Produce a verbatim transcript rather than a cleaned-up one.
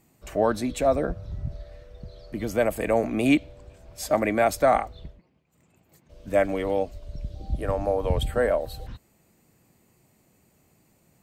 towards each other, because then if they don't meet, somebody messed up. Then we will, you know, mow those trails.